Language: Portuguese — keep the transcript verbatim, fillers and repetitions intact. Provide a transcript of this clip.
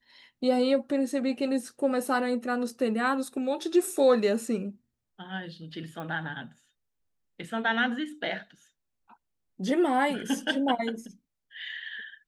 E aí eu percebi que eles começaram a entrar nos telhados com um monte de folha, assim. Ai, gente, eles são danados. Eles são danados e espertos. Demais, demais.